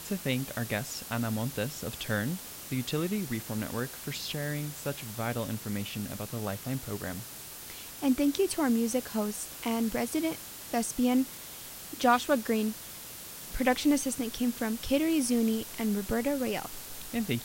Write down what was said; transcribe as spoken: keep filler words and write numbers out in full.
to thank our guest Ana Montes of Turn, the Utility Reform Network, for sharing such vital information about the Lifeline program. And thank you to our music host and resident thespian, Joshua Green. Production assistant came from Kater Izuni and Roberta Royale. And thank